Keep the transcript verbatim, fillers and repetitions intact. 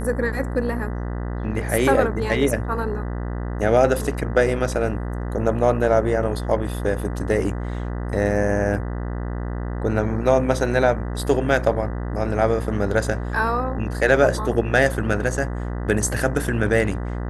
الذكريات كلها. دي حقيقة تستغرب دي يعني، حقيقة. سبحان الله. يعني بقعد افتكر بقى ايه مثلا، كنا بنقعد نلعب ايه انا واصحابي في في ابتدائي. آه كنا بنقعد مثلا نلعب استغماية، طبعا نقعد نلعبها في المدرسة. اه، متخيلة بقى طبعا. استغماية في المدرسة، بنستخبى في المباني.